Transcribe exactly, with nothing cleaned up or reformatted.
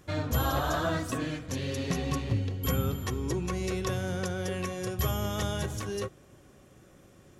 वास्ते प्रभु मिलन वास्ते।